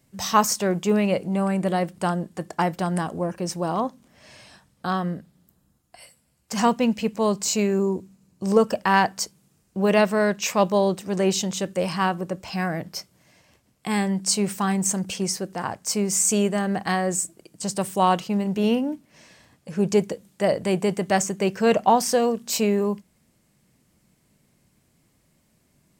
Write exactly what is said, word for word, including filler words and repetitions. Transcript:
imposter doing it, knowing that I've done that I've done that work as well. Um, helping people to look at whatever troubled relationship they have with a parent and to find some peace with that, to see them as just a flawed human being who did the, the, they did the best that they could. Also to